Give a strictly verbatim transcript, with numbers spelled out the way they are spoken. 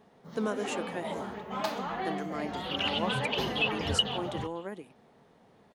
The mother shook her head, and reminded him how often he had been disappointed already.